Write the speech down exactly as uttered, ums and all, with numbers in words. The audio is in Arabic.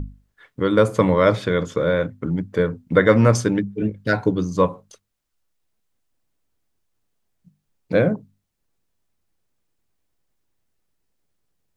بيقول لي لسه ما غيرش غير سؤال في الميد تيرم، ده جاب نفس الميد تيرم بتاعكم بالظبط. ايه؟